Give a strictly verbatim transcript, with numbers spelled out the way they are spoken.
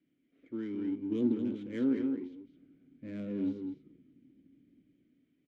through wilderness areas as